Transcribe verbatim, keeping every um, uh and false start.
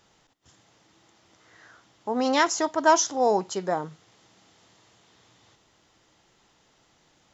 у меня все подошло у тебя